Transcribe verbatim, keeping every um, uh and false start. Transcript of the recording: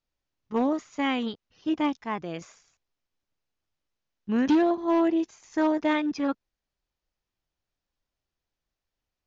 防災、日高です。無料法律相談所